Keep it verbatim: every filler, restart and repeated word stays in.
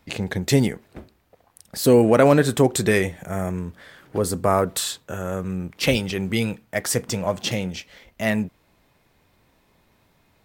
you can continue. So what I wanted to talk today um, was about um, change and being accepting of change. And